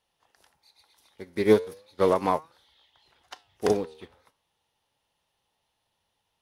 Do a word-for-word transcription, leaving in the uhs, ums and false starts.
как березу заломал полностью.